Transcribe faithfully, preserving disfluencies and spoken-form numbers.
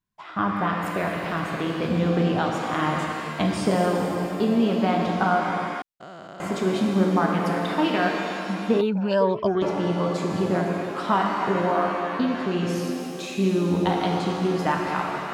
have that spare capacity that nobody else has. And so in the event of a situation where markets are tighter, they will always be able to either cut or increase to and to use that power.